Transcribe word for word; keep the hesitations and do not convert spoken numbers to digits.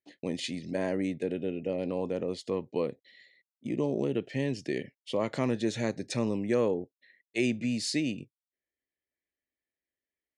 when she's married, da da da da da, and all that other stuff. But you don't wear the pins there. So I kind of just had to tell him, yo, A B C,